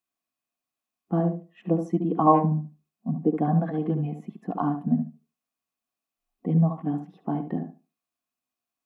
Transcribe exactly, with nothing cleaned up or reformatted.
Bald schloss sie die Augen und begann regelmäßig zu atmen. Dennoch las ich weiter.